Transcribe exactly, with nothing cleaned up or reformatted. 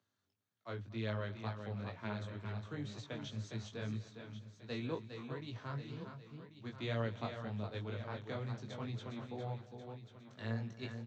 over the aero platform that it has with an improved suspension system. They look pretty happy with the aero platform that they would have had going into twenty twenty-four. And if